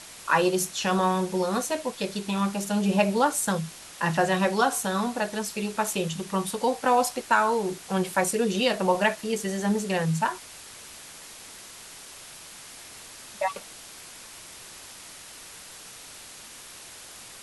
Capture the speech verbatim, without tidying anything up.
Aí eles chamam a ambulância, porque aqui tem uma questão de regulação. Aí fazem a regulação para transferir o paciente do pronto-socorro para o hospital onde faz cirurgia, tomografia, esses exames grandes, sabe?